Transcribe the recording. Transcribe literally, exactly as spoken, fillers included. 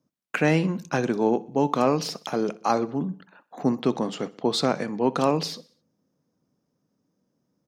Crane agregó vocals al álbum junto con su esposa en vocals.